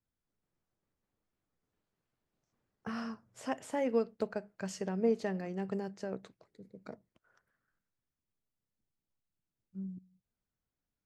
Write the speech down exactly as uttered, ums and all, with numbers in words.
あ、さ、最後とかかしら、メイちゃんがいなくなっちゃうとこととか。うん。